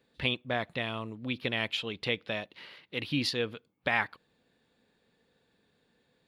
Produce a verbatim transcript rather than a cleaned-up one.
paint back down, we can actually take that adhesive back